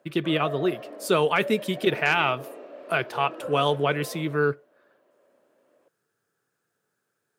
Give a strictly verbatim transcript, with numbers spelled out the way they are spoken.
he could be out of the league. So I think he could have a top twelve wide receiver